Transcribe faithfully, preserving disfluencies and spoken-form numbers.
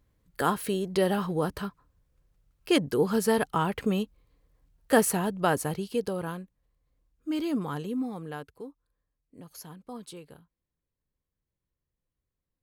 کافی ڈرا ہوا تھا کہ دو ہزار آٹھ میں کساد بازاری کے دوران میرے مالی معاملات کو نقصان پہنچے گا۔